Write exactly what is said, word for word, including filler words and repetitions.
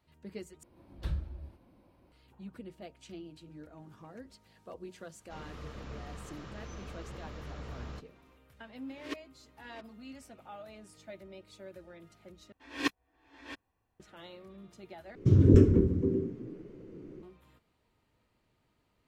because it's you can affect change in your own heart, but we trust God with the rest, and in fact, we trust God with our heart too. Um, in marriage, um, we just have always tried to make sure that we're intentional time together.